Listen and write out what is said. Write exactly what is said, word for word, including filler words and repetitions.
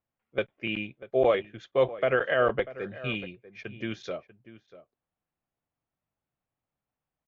that the boy who spoke better Arabic than he should do so.